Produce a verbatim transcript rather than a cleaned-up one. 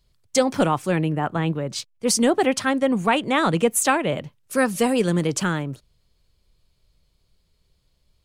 Don't put off learning that language. There's no better time than right now to get started. For a very limited time,